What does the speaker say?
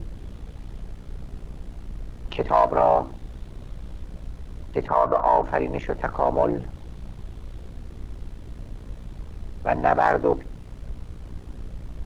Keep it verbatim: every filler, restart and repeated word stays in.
کتاب را کتاب آفرینش و تکامل و نبرد و